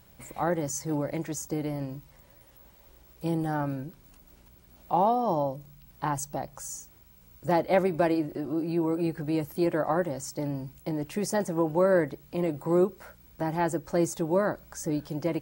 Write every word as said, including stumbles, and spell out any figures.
Artists who were interested in, in um, all aspects, that everybody, you, were, you could be a theater artist in, in the true sense of a word, in a group that has a place to work, so you can dedicate